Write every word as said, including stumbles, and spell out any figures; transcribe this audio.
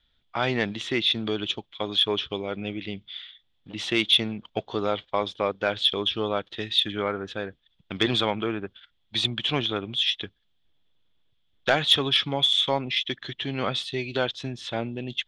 Aynen, lise için böyle çok fazla çalışıyorlar, ne bileyim. Lise için o kadar fazla ders çalışıyorlar, test çözüyorlar vesaire. Yani benim zamanımda öyleydi. Bizim bütün hocalarımız işte ders çalışmazsan işte kötü üniversiteye gidersin, senden hiç